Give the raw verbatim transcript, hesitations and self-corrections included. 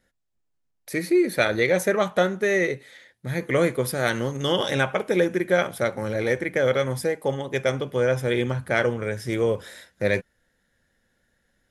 Sí, sí, o sea, llega a ser bastante más ecológico, o sea, no, no, en la parte eléctrica, o sea, con la eléctrica de verdad no sé cómo que tanto podrá salir más caro un recibo de electricidad.